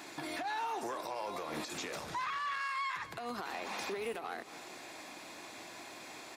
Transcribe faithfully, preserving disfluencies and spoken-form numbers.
Help! We're all going to jail. Oh, hi. Rated R.